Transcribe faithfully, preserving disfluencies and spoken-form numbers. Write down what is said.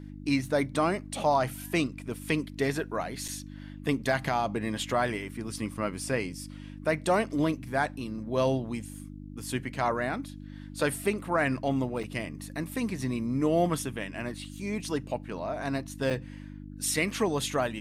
is they don't tie Finke, the Finke Desert Race, think Dakar, but in Australia, if you're listening from overseas, they don't link that in well with the supercar round. So Finke ran on the weekend, and Finke is an enormous event, and it's hugely popular, and it's the Central Australia